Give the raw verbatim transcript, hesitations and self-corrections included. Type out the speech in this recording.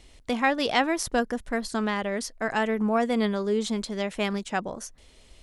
They hardly ever spoke of personal matters or uttered more than an allusion to their family troubles.